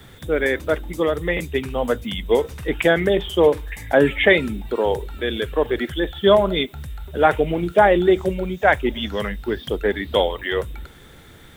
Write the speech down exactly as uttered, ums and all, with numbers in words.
essere particolarmente innovativo e che ha messo al centro delle proprie riflessioni la comunità e le comunità che vivono in questo territorio.